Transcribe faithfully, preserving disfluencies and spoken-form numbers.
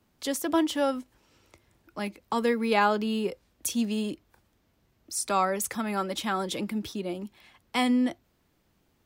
just a bunch of, like, other reality T V stars coming on the challenge and competing. And